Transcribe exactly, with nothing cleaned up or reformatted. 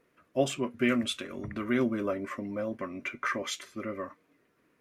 Also at Bairnsdale, the railway line from Melbourne to crossed the river.